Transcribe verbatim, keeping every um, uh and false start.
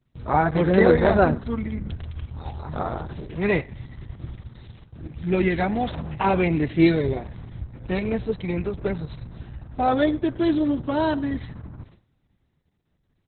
Ah, ¿por qué verdad? Ah, mire, lo llegamos a bendecir, ¿verdad? Ten estos quinientos pesos. A veinte pesos los panes.